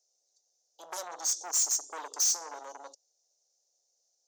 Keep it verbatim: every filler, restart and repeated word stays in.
Abbiamo discusso su quelle che sono le normative